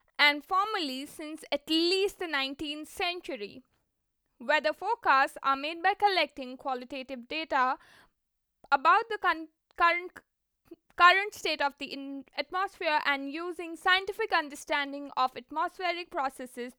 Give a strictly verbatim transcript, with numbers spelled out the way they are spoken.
and formally since at least the nineteenth century. Weather forecasts are made by collecting qualitative data about the con- current current state of the in- atmosphere and using scientific understanding of atmospheric processes